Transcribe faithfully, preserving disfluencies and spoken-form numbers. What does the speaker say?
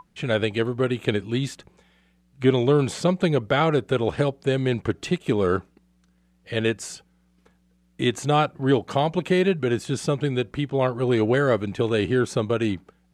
I think everybody can at least going to learn something about it that'll help them in particular. And it's it's not real complicated, but it's just something that people aren't really aware of until they hear somebody